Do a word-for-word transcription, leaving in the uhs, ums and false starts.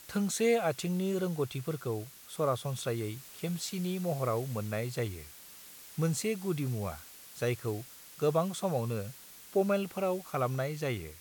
थोंसे आथिंनि रोंग'थिफोरखौ सरासनस्रायै खेमसिनि महराव मोन्नाय जायो, मोनसे गुदिमुवा जायखौ गोबां समावनो पमेलफोराव खालामनाय जायो।